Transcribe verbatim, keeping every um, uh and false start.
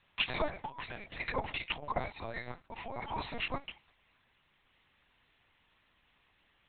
Schnell einen Blick auf die Druckanzeige, bevor er raus verschwand.